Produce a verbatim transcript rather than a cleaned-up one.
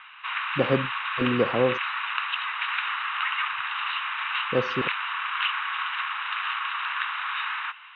بحب الحواوشي بس.